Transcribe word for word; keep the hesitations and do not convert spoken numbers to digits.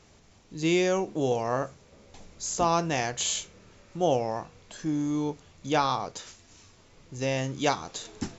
There were so much more to yacht than yacht.